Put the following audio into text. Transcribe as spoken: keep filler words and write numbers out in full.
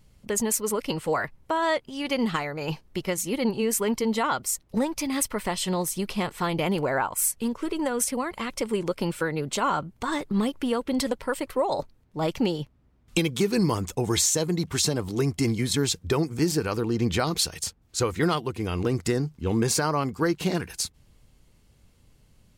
business was looking for. But you didn't hire me because you didn't use LinkedIn Jobs. LinkedIn has professionals you can't find anywhere else, including those who aren't actively looking for a new job, but might be open to the perfect role, like me. In a given month, over seventy percent of LinkedIn users don't visit other leading job sites. So if you're not looking on LinkedIn, you'll miss out on great candidates.